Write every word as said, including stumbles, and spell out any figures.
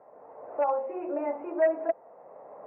So she, man, she really took